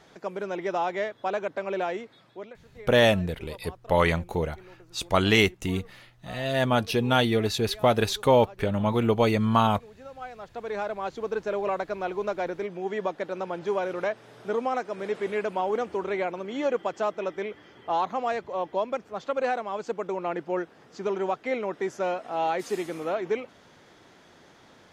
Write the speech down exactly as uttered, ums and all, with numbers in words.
Company Nalghedaghe, Palagatangalai, prenderle e poi ancora Spalletti. Eh, ma a gennaio le sue squadre scoppiano, ma quello poi è matto. നഷ്ടപരിഹാരം ആശുപത്രി ചെലവുകളടക്കം നൽകുന്ന കാര്യത്തിൽ movie bucket എന്ന മഞ്ജു വാര്യരുടെ നിർമ്മാണ company പിന്നീട് മൗനം തുടരുകയാണെന്നും ഈ ഒരു പശ്ചാത്തലത്തിൽ അർഹമായ കോമ്പൻസ് നഷ്ടപരിഹാരം ആവശ്യപ്പെട്ടുകൊണ്ടാണ് ഇപ്പോൾ ശീതൾ ഒരു വക്കീൽ നോട്ടീസ് അയച്ചിരിക്കുന്നത്. ഇതിൽ